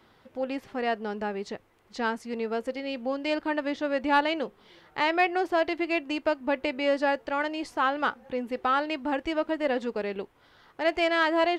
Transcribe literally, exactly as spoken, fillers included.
Police ફરિયાદ નોંધાવી છે। ઝાંસી યુનિવર્સિટીની બુંદેલખંડ વિશ્વવિદ્યાલયનું એમએડનું સર્ટિફિકેટ દીપક ભટ્ટે બે હજાર ત્રણની સાલમાં પ્રિન્સિપાલની ભરતી વખતે રજૂ કરેલું અને તેના આધારે